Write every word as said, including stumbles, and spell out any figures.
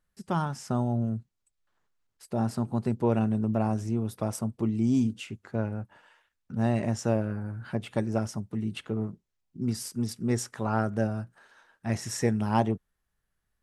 Situação, situação contemporânea no Brasil, situação política, né? Essa radicalização política mes- mes- mesclada a esse cenário